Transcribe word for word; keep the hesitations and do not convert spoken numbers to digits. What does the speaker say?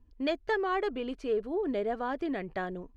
నెత్తమాడ బిలిచేవు నెఱవాది నంటాను